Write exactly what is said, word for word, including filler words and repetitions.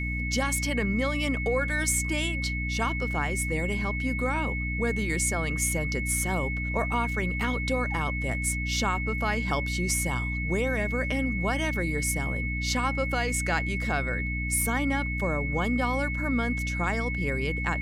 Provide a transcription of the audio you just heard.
Just hit a million orders stage? Shopify's there to help you grow. Whether you're selling scented soap or offering outdoor outfits, Shopify helps you sell. Wherever and whatever you're selling, Shopify's got you covered. Sign up for a one dollar per month trial period at